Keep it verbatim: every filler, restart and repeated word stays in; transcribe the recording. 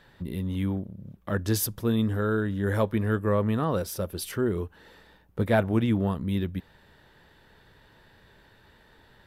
and you are disciplining her, you're helping her grow. I mean, all that stuff is true. But God, what do you want me to be?